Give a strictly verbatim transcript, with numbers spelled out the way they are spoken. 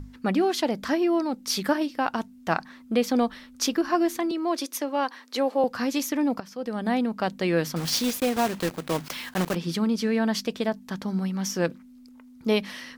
まあ、両者で対応の違いがあった。でそのちぐはぐさにも実は情報を開示するのかそうではないのかというその恣意性があるということ、あのこれ非常に重要な指摘だったと思います。で